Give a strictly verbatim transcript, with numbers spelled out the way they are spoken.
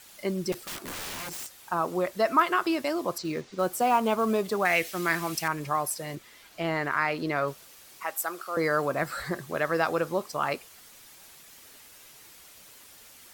in different ways uh, where that might not be available to you. Let's say I never moved away from my hometown in Charleston, and I, you know, had some career, whatever, whatever that would have looked like.